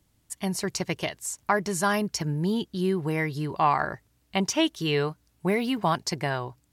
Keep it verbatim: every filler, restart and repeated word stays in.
and certificates are designed to meet you where you are and take you where you want to go.